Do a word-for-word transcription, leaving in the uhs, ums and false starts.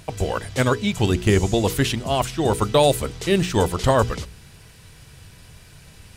board and are equally capable of fishing offshore for dolphin, inshore for tarpon,